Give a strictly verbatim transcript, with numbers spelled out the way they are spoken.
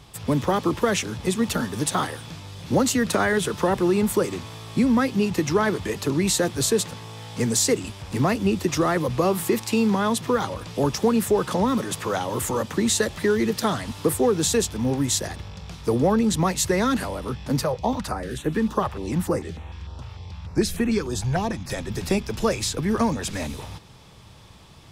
when proper pressure is returned to the tire. Once your tires are properly inflated, you might need to drive a bit to reset the system. In the city, you might need to drive above fifteen miles per hour or twenty-four kilometers per hour for a preset period of time before the system will reset. The warnings might stay on, however, until all tires have been properly inflated. This video is not intended to take the place of your owner's manual.